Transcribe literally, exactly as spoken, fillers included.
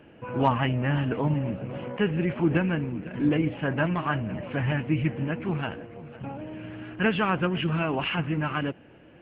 وعينا الأم تذرف دما ليس دمعا فهذه ابنتها. رجع زوجها وحزن على